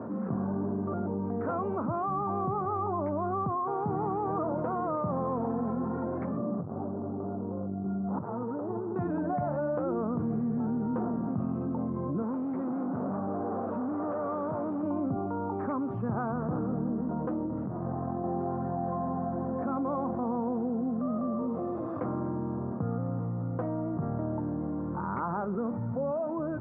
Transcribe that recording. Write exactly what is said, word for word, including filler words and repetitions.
Come home. I really love you. No need to run. Come, child. Come on home. I look forward